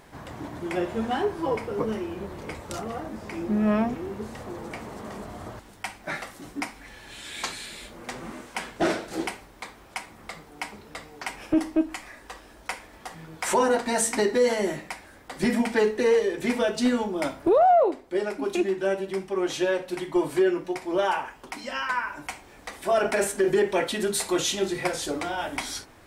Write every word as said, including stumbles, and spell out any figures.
Mhm. Fora P S D B! Viva o P T! Viva Dilma! Uh! Pela continuidade de um projeto de governo popular! Yeah! Fora P S D B, Partido dos Coxinhas e Reacionários!